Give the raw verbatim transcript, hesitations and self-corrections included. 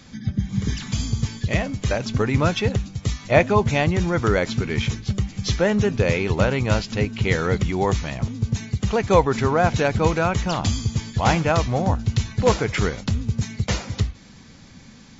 And that's pretty much it. Echo Canyon River Expeditions. Spend a day letting us take care of your family. Click over to raft echo dot com. Find out more. Book a trip.